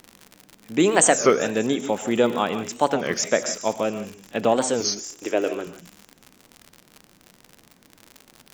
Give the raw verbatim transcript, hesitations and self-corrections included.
Being accepted and the need for freedom are important aspects of an adolescent's development.